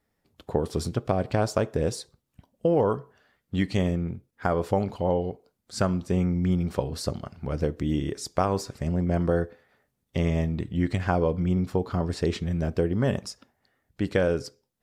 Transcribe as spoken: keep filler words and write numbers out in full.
of course, listen to podcasts like this, or you can have a phone call, something meaningful with someone, whether it be a spouse, a family member, and you can have a meaningful conversation in that thirty minutes. Because